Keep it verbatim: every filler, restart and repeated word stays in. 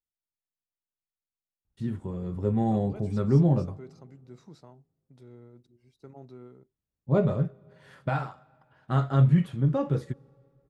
Vivre, heu, vraiment Ouais, tu sais que ça convenablement ça là-bas. peut être un but de fou ça, hein, de de justement de Ouais, bah, ouais. Bah, un un but, même pas parce que